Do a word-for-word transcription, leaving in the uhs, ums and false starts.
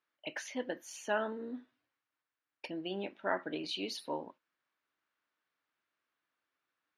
exhibits some convenient properties useful